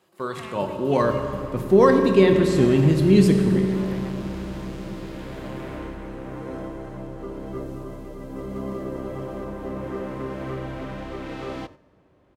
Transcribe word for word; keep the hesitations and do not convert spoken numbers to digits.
First Gulf War before he began pursuing his music career.